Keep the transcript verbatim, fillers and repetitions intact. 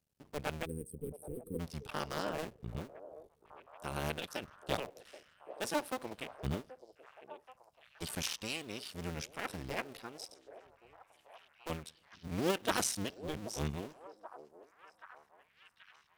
Und dann, wenn er zu Deutsch zurückkommt, die paar Mal, mhm. dann hat er einen Akzent. Ja. Das ist ja vollkommen okay. Mhm. Ich verstehe nicht, wie du eine Sprache lernen kannst und nur das mitnimmst. Mhm.